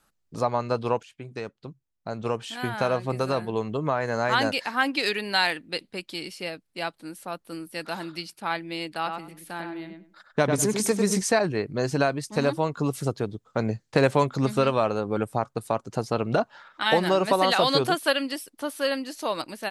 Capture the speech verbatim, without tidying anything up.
Zamanında dropshipping de yaptım. Hani dropshipping Ha, tarafında da güzel. bulundum. Aynen aynen. Hangi hangi ürünler be- peki şey yaptınız, sattınız ya da hani dijital mi, daha fiziksel mi? Ya bizimkisi fizikseldi. Mesela biz Hı hı. telefon kılıfı satıyorduk. Hani telefon Hı kılıfları hı. vardı böyle farklı farklı tasarımda. Aynen. Onları falan Mesela onun satıyorduk. tasarımcısı tasarımcısı olmak. Mesela